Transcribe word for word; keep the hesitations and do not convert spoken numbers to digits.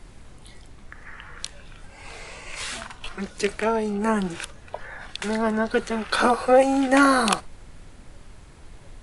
めっちゃかわいいな。なあ、なかちゃんかわいいな。